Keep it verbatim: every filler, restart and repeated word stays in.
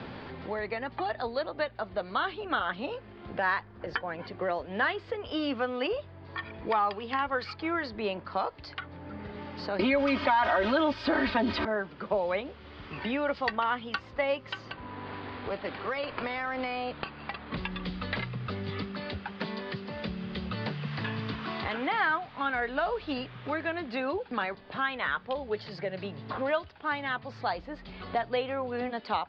We're going to put a little bit of the mahi-mahi. That is going to grill nice and evenly while we have our skewers being cooked. So here we've got our little surf and turf going. Beautiful mahi steaks with a great marinade. And now, on our low heat, we're gonna do my pineapple, which is gonna be grilled pineapple slices that later we're gonna top